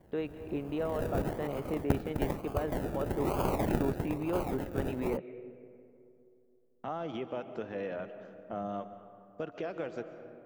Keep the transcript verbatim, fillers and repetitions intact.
तो एक इंडिया और पाकिस्तान ऐसे देश हैं जिनके पास बहुत लोगों की दोस्ती भी और दुश्मनी भी है। हाँ ये बात तो है यार, आ, पर क्या कर सकते